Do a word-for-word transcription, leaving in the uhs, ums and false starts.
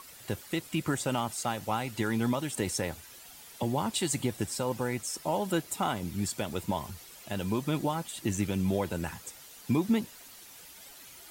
to fifty percent off site-wide during their Mother's Day sale. A watch is a gift that celebrates all the time you spent with Mom, and a Movement watch is even more than that. Movement